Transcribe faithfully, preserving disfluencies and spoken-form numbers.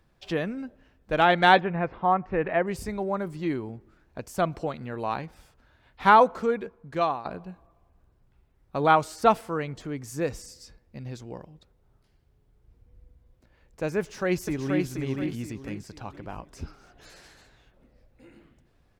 question that I imagine has haunted every single one of you at some point in your life. How could God allow suffering to exist in His world? It's as if Tracy leaves me the easy things to talk about.